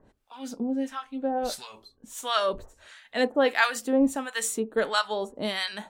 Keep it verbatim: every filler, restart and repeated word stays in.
what was, what was I talking about? Slopes. Slopes. And it's like I was doing some of the secret levels in